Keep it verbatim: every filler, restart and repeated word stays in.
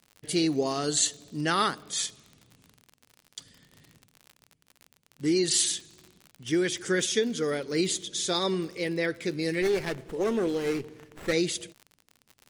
He was not. These Jewish Christians, or at least some in their community, had formerly faced